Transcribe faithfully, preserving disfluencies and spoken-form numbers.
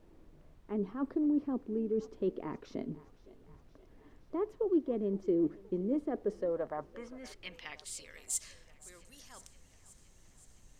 And how can we help leaders take action? That's what we get into in this episode of our Business Impact Series, where we help